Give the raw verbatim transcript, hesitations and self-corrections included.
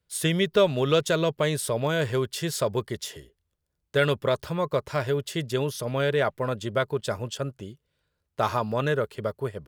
ସୀମିତ ମୂଲଚାଲ ପାଇଁ ସମୟ ହେଉଛି ସବୁକିଛି, ତେଣୁ ପ୍ରଥମ କଥା ହେଉଛି ଯେଉଁ ସମୟରେ ଆପଣ ଯିବାକୁ ଚାହୁଁଛନ୍ତି, ତାହା ମନେ ରଖିବାକୁ ହେବ ।